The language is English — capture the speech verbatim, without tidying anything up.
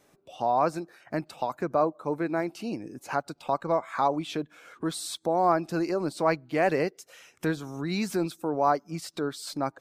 pause and, and talk about COVID nineteen. It's had to talk about how we should respond to the illness. So I get it. There's reasons for why Easter snuck